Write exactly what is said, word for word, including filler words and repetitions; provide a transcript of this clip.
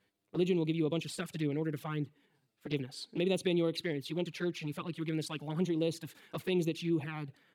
Religion will give you a bunch of stuff to do in order to find forgiveness. Maybe that's been your experience. You went to church and you felt like you were given this like laundry list of, of things that you had